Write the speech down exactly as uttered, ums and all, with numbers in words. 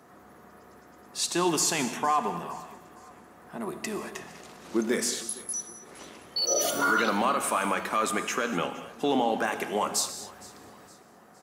Still the same problem, though. How do we do it? With this. We're gonna modify my cosmic treadmill. Pull them all back at once.